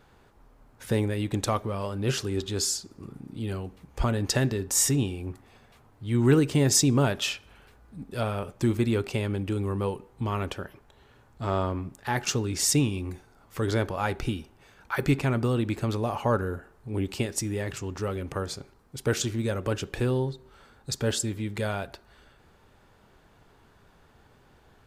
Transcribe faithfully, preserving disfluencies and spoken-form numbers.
thing that you can talk about initially is just, you know, pun intended, seeing. You really can't see much uh, through video cam and doing remote monitoring. Um, actually seeing, for example, I P. I P accountability becomes a lot harder when you can't see the actual drug in person, especially if you got a bunch of pills, especially if you've got